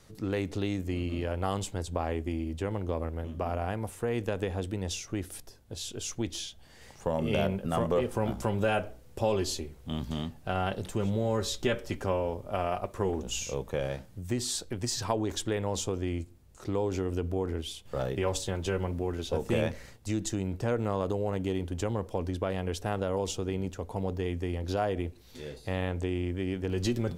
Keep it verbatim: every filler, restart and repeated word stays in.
Lately, the announcements by the German government, but I'm afraid that there has been a swift a, a switch from in, that number from from, from that policy mm-hmm. uh, to a more skeptical uh, approach. Okay. This this is how we explain also the closure of the borders, right. the Austrian-German borders. Okay. I think due to internal, I don't want to get into German politics, but I understand that also they need to accommodate the anxiety yes. and the, the, the legitimate